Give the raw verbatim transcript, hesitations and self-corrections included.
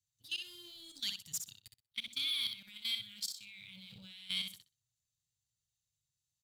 you liked this book. I did. I read it last year, and it was